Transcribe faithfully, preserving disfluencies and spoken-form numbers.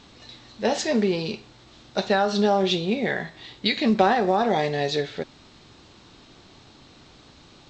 That's going to be a thousand dollars a year. You can buy a water ionizer for